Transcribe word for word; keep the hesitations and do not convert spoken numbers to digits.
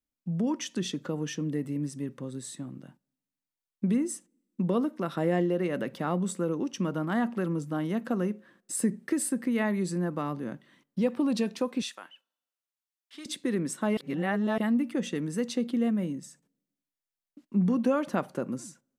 burç dışı kavuşum dediğimiz bir pozisyonda. Biz balıkla hayallere ya da kabuslara uçmadan ayaklarımızdan yakalayıp sıkı sıkı yeryüzüne bağlıyor. Yapılacak çok iş var. Hiçbirimiz hayallerle kendi köşemize çekilemeyiz. Bu dört haftamız